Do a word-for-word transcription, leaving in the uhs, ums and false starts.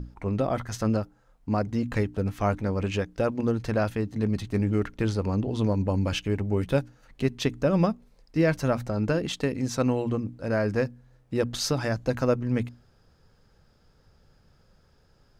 durumda arkasından da maddi kayıpların farkına varacaklar. Bunların telafi edilemediklerini gördükleri zaman da o zaman bambaşka bir boyuta geçecekler ama diğer taraftan da işte insanoğlunun herhalde yapısı hayatta kalabilmek.